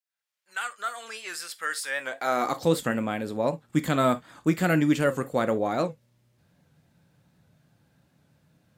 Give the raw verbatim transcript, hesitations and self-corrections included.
not not only is this person uh, a close friend of mine as well. We kind of we kind of knew each other for quite a while.